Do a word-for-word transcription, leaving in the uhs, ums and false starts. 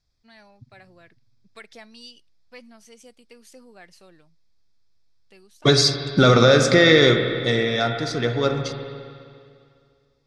nuevo para jugar. Porque a mí, pues no sé si a ti te guste jugar solo. ¿Te gusta? Pues la verdad es que eh, antes solía jugar muchísimo